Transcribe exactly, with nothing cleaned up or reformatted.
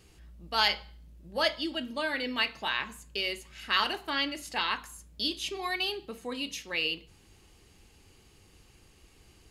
But what you would learn in my class is how to find the stocks each morning before you trade,